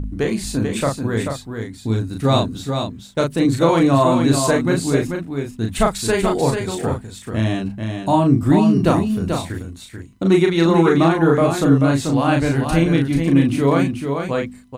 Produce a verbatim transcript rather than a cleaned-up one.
bass and bass Chuck and Riggs, Chuck Riggs with the drums. drums. Got things going, going on this segment, this segment with, with the Chuck Sagal Orchestra, Orchestra and, and on Green, on Dolphin, Dolphin Street. Street. Let me give you a little reminder about some nice live entertainment you can enjoy, like